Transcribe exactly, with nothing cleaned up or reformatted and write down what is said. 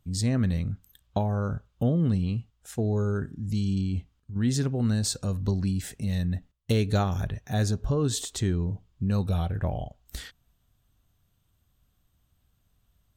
examining are only for the reasonableness of belief in a God, as opposed to no God at all.